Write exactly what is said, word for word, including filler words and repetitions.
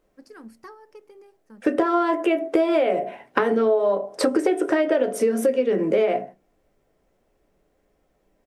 もちろん蓋を開けてね。蓋を開けてあの直接変えたら強すぎるんで、